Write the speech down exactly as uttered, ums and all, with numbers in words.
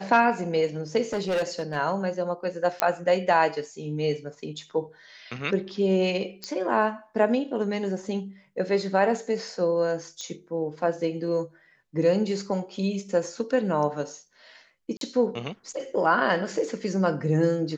fase mesmo, não sei se é geracional, mas é uma coisa da fase da idade, assim mesmo, assim, tipo, Uhum. porque, sei lá, pra mim, pelo menos, assim, eu vejo várias pessoas, tipo, fazendo grandes conquistas super novas. E, tipo, Uhum. sei lá, não sei se eu fiz uma grande